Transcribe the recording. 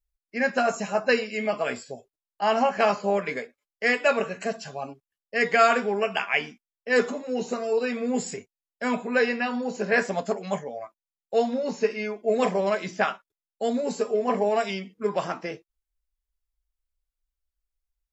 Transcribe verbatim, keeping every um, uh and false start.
inantaasi hadday ii maqlayso aan halkaas soo dhigay ee dhabarka ka jaban ee gaarigu la dhacay ee ku muusanooday muuse een ku leeyahay muuse reer samatar uma roona oo muuse ii uma roona isaaq oo muuse uma roona ii dhul bahante